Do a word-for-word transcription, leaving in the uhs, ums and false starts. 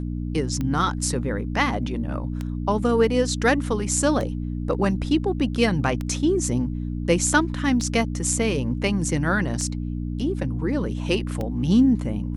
is not so very bad, you know, although it is dreadfully silly. But when people begin by teasing, they sometimes get to saying things in earnest, even really hateful, mean things.